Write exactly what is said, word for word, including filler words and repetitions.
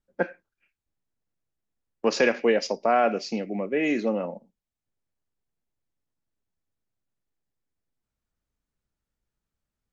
Você já foi assaltada assim alguma vez ou não?